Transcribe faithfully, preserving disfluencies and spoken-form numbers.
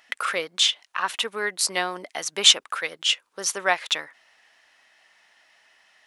Cridge, afterwards known as Bishop Cridge, was the rector.